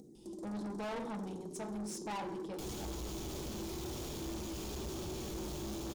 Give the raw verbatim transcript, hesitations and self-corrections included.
There was a low humming and something spattered against them.